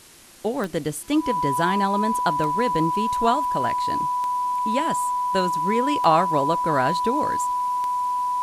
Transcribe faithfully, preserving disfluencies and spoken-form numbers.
Or the distinctive design elements of the Ribbon V twelve collection. Yes, those really are roll-up garage doors.